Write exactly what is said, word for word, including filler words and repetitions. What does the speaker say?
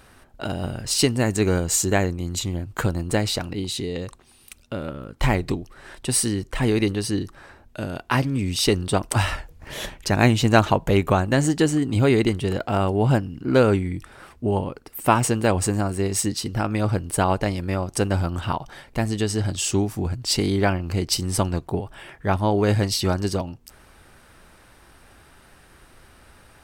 呃现在这个时代的年轻人可能在想的一些呃态度，就是他有一点就是呃安于现状啊，讲安于现状好悲观，但是就是你会有一点觉得呃我很乐于我发生在我身上的这些事情，它没有很糟，但也没有真的很好，但是就是很舒服很惬意，让人可以轻松的过。然后我也很喜欢这种